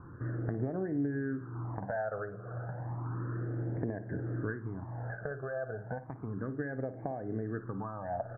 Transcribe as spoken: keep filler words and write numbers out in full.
I'm going to remove the battery connector right here. Just start grabbing it as best I can. Don't grab it up high. You may rip the wire out.